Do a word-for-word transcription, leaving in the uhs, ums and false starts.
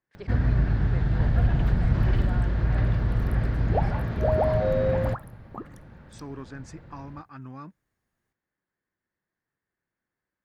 Sourozenci Alma a Noam